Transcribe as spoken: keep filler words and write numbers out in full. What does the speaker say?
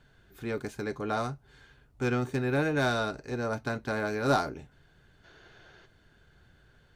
frío que se le colaba, pero en general era, era bastante agradable.